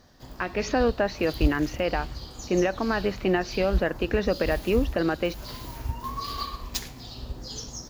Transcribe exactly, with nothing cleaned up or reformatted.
Aquesta dotació financera tindrà com a destinació els articles operatius del mateix